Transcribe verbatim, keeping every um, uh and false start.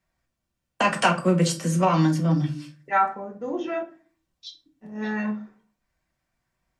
Так, так, вибачте, з вами, з вами. Дякую дуже.